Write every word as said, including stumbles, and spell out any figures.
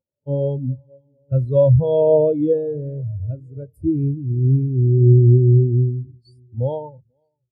غذاهای حضرتی ما